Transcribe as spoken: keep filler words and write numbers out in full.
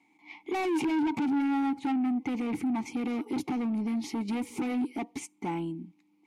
La isla es la propiedad actualmente del financiero estadounidense Jeffrey Epstein.